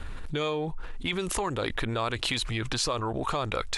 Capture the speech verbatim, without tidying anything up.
No, even Thorndyke could not accuse me of dishonorable conduct.